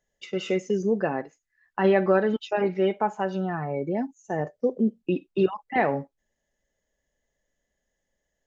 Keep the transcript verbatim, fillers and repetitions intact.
gente fechou esses lugares. Aí agora a gente vai ver passagem aérea, certo? E, e hotel.